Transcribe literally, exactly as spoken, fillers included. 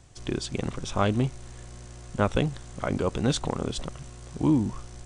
Let's do this again. Press hide me. Nothing. I can go up in this corner this time. Woo.